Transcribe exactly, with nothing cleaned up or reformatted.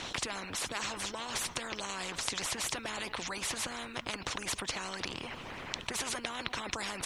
victims that have lost their lives due to systematic racism and police brutality. This is a non-comprehensive